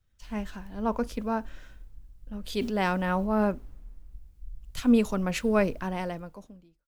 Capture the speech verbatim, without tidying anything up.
ใช่ค่ะแล้วเราก็คิดว่าเราคิดแล้วนะว่าถ้ามีคนมาช่วยอะไรๆมันก็คงดี